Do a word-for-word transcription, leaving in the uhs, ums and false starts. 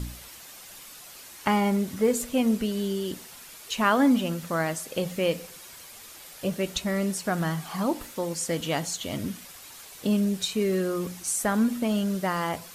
And this can be challenging for us if it if it turns from a helpful suggestion into something that